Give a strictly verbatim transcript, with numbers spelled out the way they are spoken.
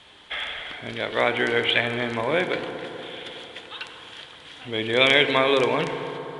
I got Roger there standing in my way, but no big deal. There's my little one.